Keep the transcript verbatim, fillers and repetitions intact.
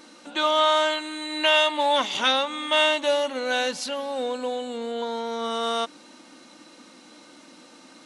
أن محمد رسول الله.